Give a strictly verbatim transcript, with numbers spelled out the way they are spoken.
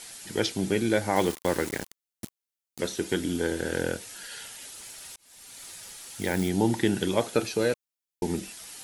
متبقاش مملة هقعد اتفرج يعني. بس في ال يعني ممكن الاكتر شوية كوميدي.